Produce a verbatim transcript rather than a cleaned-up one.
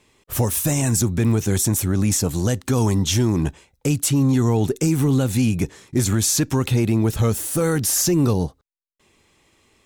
For fans who've been with her since the release of Let Go in June, eighteen-year-old Avril Lavigne is reciprocating with her third single.